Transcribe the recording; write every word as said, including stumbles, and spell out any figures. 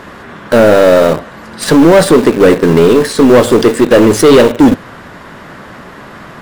uh, semua suntik whitening, semua suntik vitamin C yang tujuh